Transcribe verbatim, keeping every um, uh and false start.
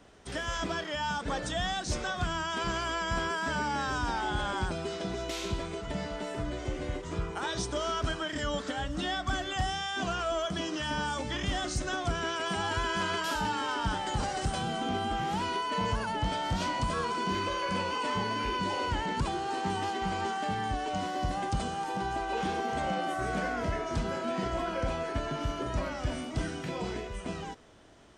Говоря потешного, а чтобы брюхо не болело у меня, у грешного.